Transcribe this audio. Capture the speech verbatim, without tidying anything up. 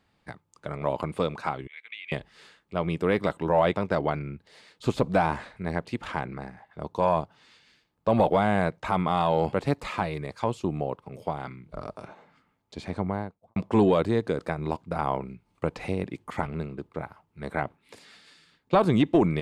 ครับกำลังรอคอนเฟิร์มข่าวอยู่ก็ดีเนี่ยเรามีตัวเลขหลักร้อยตั้งแต่วันสุดสัปดาห์นะครับที่ผ่านมาแล้วก็ต้องบอกว่าทำเอาประเทศไทยเนี่ยเข้าสู่โหมดของความเอ่อจะใช้คำว่าความกลัวที่จะเกิดการล็อกดาวน์ประเทศอีกครั้งหนึ่งหรือเปล่านะครับเล่าถึงญี่ปุ่นเนี่